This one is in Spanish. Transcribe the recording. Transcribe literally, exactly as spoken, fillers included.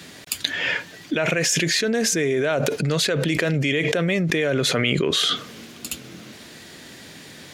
Las restricciones de edad no se aplican directamente a los amigos.